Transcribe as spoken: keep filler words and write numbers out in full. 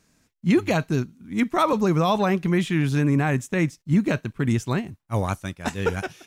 You got the, you probably, with all the land commissioners in the United States, you got the prettiest land. Oh, I think I do. I,